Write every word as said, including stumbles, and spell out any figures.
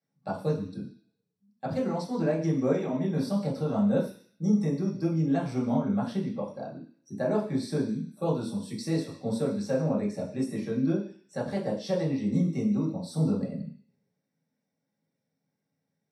parfois de deux. Après le lancement de la Game Boy en mille neuf cent quatre-vingt-neuf, Nintendo domine largement le marché du portable. C'est alors que Sony, fort de son succès sur console de salon avec sa PlayStation deux, s'apprête à challenger Nintendo dans son domaine.